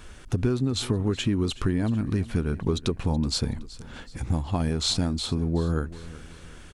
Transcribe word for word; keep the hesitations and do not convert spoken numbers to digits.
The business for which he was preeminently fitted was diplomacy, in the highest sense of the word.